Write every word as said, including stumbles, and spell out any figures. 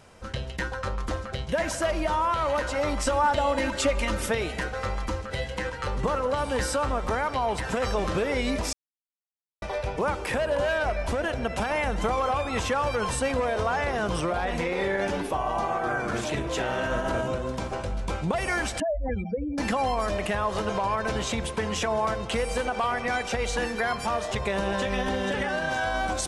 They say you are what you eat, so I don't eat chicken feet. But I love me some of Grandma's pickled beets. Well, cut it up, put it in the pan, throw it over your shoulder and see where it lands right here in Farmer's Kitchen. Maters, taters, beans and corn, the cows in the barn and the sheep's been shorn, kids in the barnyard chasing Grandpa's chicken. Chicken, chicken.